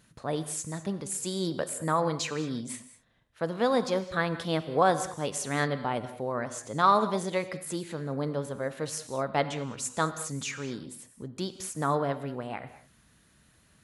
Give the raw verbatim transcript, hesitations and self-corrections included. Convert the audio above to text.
place, nothing to see but snow and trees. For the village of Pine Camp was quite surrounded by the forest, and all the visitor could see from the windows of her first floor bedroom were stumps and trees, with deep snow everywhere.